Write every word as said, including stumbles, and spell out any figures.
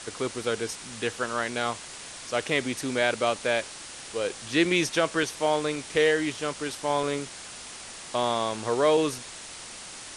The Clippers are just different right now. So I can't be too mad about that. But Jimmy's jumper is falling. Terry's jumper is falling. Um, Hero's